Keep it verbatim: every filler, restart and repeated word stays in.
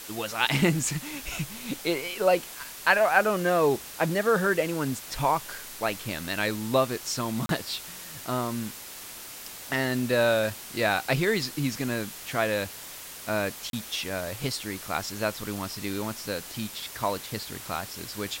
was I? it, it, like, I don't, I don't know. I've never heard anyone talk like him, and I love it so much. Um, and uh, yeah, I hear he's he's gonna try to uh, teach uh, history classes. That's what he wants to do. He wants to teach college history classes, which